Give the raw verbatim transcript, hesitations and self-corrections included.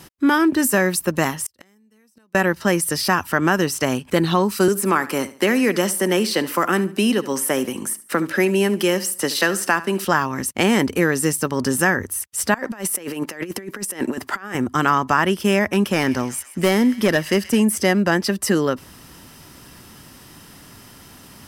Mom deserves the best. Better place to shop for Mother's Day than Whole Foods Market. They're your destination for unbeatable savings, from premium gifts to show-stopping flowers and irresistible desserts. Start by saving thirty-three percent with Prime on all body care and candles. Then get a fifteen-stem bunch of tulips.